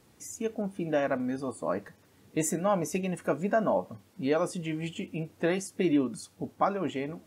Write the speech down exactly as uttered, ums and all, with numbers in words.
inicia com o fim da Era Mesozoica. Esse nome significa vida nova, e ela se divide em três períodos: o Paleogênio,